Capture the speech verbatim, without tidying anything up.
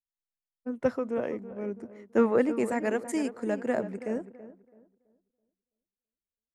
قُلت آخُد رأيِك برضه. طَب باقول لِك إيه، صح جرّبتِ كولاجرا قبل كده؟